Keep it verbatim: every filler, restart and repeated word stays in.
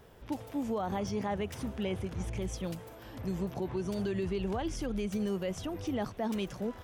Pour pouvoir agir avec souplesse et discrétion, nous vous proposons de lever le voile sur des innovations qui leur permettront